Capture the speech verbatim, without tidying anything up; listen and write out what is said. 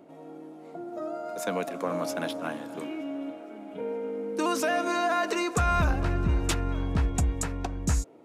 Sempre tripar numa cena estranha, tu. Tu sempre a tripar.